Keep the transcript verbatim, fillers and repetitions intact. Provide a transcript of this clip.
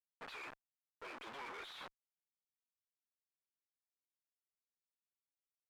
Sí, com tu vulgues.